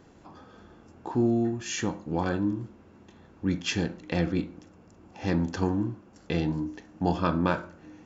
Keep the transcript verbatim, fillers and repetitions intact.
Khoo Seok Wan, Richard Eric Holttum and Mohamed